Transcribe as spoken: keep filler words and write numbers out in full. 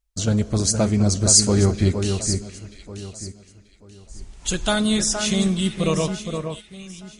że nie pozostawi nas bez swojej opieki. Czytanie z księgi proroka.